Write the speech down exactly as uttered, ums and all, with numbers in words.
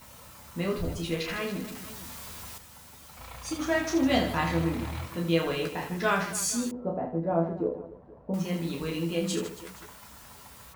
没有统计学差异。心衰住院的发生率分别为百分之二十七和百分之二十九，风险比为零点九。